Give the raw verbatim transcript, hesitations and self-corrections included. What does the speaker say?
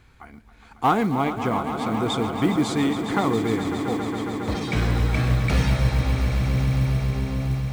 I'm Mike Jones, and this is B B C Caribbean Report.